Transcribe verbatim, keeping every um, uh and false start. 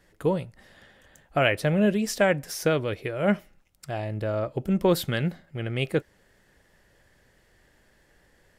going. All right, so I'm going to restart the server here and uh, open Postman. I'm going to make a